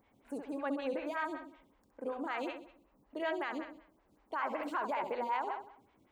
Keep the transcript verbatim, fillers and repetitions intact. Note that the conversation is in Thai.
สุทธิมณีหรือยังรู้ไหมเรื่องนั้นกลายเป็นข่าวใหญ่ไปแล้ว